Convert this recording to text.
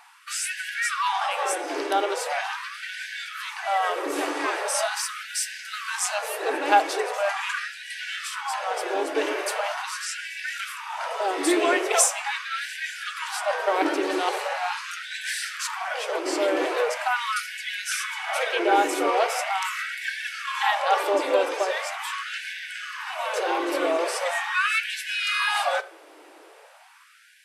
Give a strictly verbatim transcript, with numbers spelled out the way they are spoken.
None of us um, some, some patches where we some nice balls, but in between this is um, swinging, missing, just not proactive enough shots. So it was kind of like tricky nights for us, um, and I thought Perth played exceptionally as well. So